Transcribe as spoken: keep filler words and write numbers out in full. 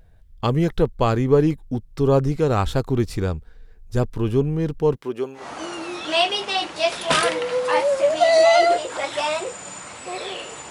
আমি একটা পারিবারিক উত্তরাধিকার আশা করেছিলাম যা প্রজন্মের পর প্রজন্ম। Maybe they just want us to be babies again.